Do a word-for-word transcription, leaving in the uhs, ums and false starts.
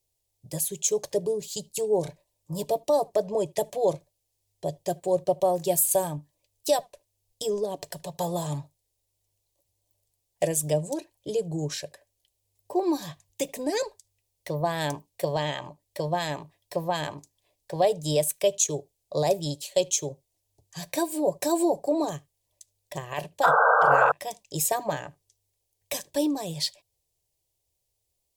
Да сучок-то был хитер, не попал под мой топор. Под топор попал я сам, тяп, и лапка пополам. Разговор лягушек. Кума, ты к нам? К вам, к вам, к вам, к вам. К воде скачу, ловить хочу. А кого, кого, кума? Карпа, рака и сама. Как поймаешь?